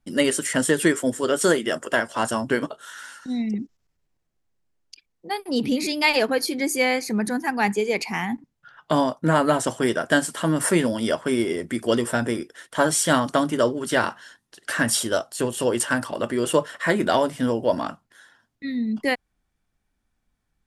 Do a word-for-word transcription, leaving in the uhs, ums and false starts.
那个是全世界最丰富的，这一点不带夸张，对吗？嗯，那你平时应该也会去这些什么中餐馆解解馋？哦，那那是会的，但是他们费用也会比国内翻倍，它是向当地的物价看齐的，就作为参考的。比如说海底捞，你听说过吗？嗯，对。